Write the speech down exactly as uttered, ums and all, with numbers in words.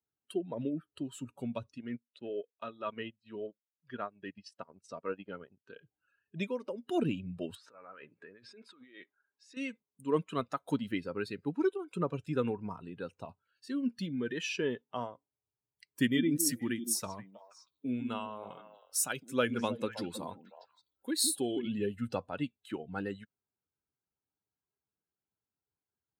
ma molto sul combattimento alla medio-grande distanza, praticamente. Ricorda un po' Rainbow, stranamente, nel senso che se durante un attacco difesa, per esempio, oppure durante una partita normale, in realtà, se un team riesce a tenere in sicurezza una sightline vantaggiosa, questo li aiuta parecchio, ma li aiuta